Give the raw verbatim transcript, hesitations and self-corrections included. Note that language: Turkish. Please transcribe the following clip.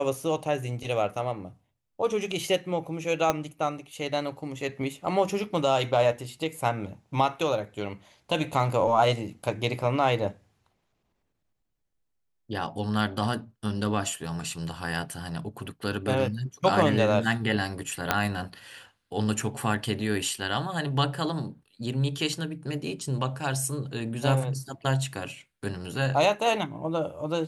havası otel zinciri var, tamam mı? O çocuk işletme okumuş, öyle dandik dandik şeyden okumuş etmiş. Ama o çocuk mu daha iyi bir hayat yaşayacak, sen mi? Maddi olarak diyorum. Tabii kanka, o ayrı, ka- geri kalanı ayrı. Ya onlar daha önde başlıyor ama şimdi hayata hani okudukları Evet, bölümden çok çok öndeler. ailelerinden gelen güçler aynen. Onu çok fark ediyor işler ama hani bakalım yirmi iki yaşında bitmediği için bakarsın e, güzel Evet. fırsatlar çıkar önümüze. Hayat aynen. O da o da